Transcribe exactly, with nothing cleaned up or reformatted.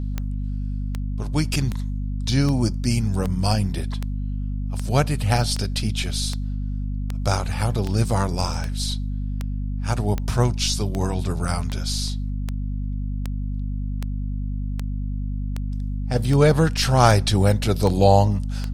but we can do with being reminded of what it has to teach us about how to live our lives, how to approach the world around us. Have you ever tried to enter the long